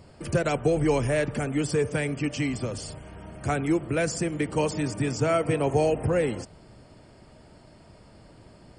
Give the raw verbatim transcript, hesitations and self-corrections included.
Lifted above your head, can you say thank you, Jesus? Can you bless him because he's deserving of all praise?